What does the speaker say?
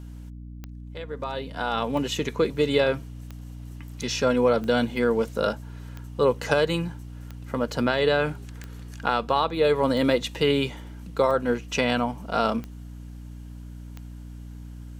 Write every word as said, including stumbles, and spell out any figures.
Hey everybody, uh, I wanted to shoot a quick video just showing you what I've done here with a little cutting from a tomato. Uh, Bobby over on the M H P Gardener's channel um,